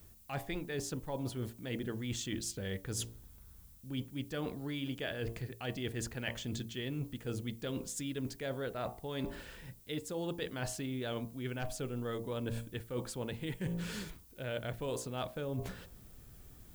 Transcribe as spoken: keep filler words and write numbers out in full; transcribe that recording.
I think there's some problems with maybe the reshoots there, because we we don't really get an idea of his connection to Jin, because we don't see them together at that point. It's all a bit messy. Um, we have an episode on Rogue One if, if folks want to hear uh, our thoughts on that film.